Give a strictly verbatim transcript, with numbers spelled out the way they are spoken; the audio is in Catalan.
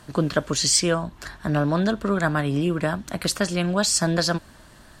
En contraposició, en el món del programari lliure, aquestes llengües s'han desenvolupat